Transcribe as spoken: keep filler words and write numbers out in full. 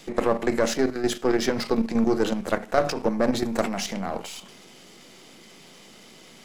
per l'aplicació de disposicions contingudes en tractats o convenis internacionals.